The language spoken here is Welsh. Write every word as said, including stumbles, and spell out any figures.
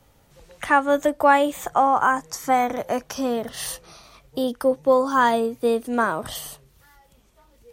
Cafodd y gwaith o adfer y cyrff ei gwblhau ddydd Mawrth.